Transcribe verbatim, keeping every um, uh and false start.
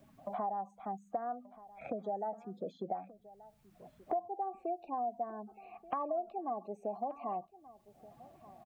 پرست هستم خجالت می‌کشیدم. با خودم فکر کردم الان که مدرسه ها تر